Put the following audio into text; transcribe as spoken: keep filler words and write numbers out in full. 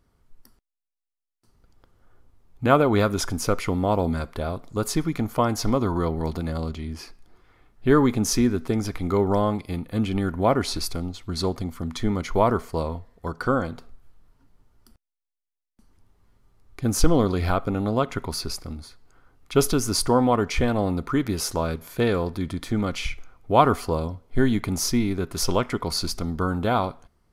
Now that we have this conceptual model mapped out, let's see if we can find some other real-world analogies. Here we can see the things that can go wrong in engineered water systems resulting from too much water flow, or current, can similarly happen in electrical systems. Just as the stormwater channel in the previous slide failed due to too much water flow, here you can see that this electrical system burned out